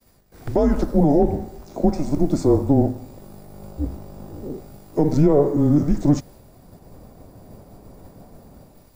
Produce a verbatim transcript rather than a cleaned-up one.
Маю таку нагоду, хочу звернутися до Андрія Вікторовича.